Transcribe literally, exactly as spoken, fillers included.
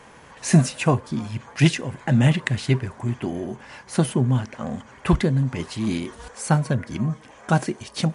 Since Choki, Bridge of America Shebe Kuidu, Sasuma Tang, Tukta Nang Beji, Sansam Yim, Gazi Chim